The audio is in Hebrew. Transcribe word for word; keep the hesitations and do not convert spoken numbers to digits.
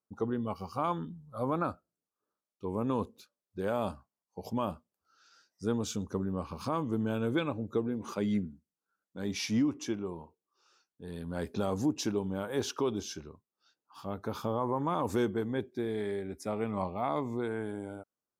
מקבלים מהחכם הבנה, תובנות, דעה, חוכמה. זה מה שמקבלים מהחכם, ומהנביא אנחנו מקבלים חיים, מהאישיות שלו, מההתלהבות שלו, מהאש קודש שלו. אחר כך הרב אמר, ובאמת לצערנו הרב,